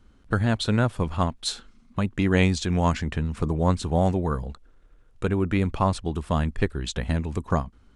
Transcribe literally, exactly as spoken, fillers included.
Perhaps enough of hops might be raised in Washington for the wants of all the world, but it would be impossible to find pickers to handle the crop.